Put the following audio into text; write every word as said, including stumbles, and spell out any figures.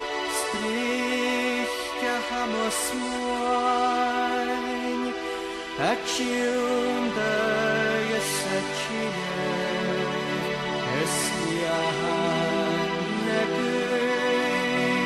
Strich ťaham o smuaň a ciunda je sacine es